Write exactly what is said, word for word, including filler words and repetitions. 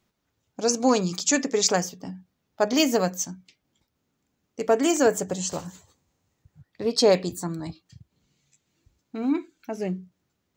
Разбойники, что ты пришла сюда? Подлизываться? Ты подлизываться пришла? Или чай пить со мной? Угу, Азунь.